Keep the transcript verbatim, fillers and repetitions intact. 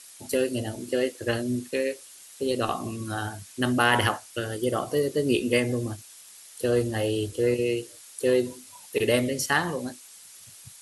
chơi ngày nào cũng chơi. Thật ra cái cái giai đoạn à, năm ba đại học là giai đoạn tới tới nghiện game luôn mà, chơi ngày chơi chơi từ đêm đến sáng luôn á.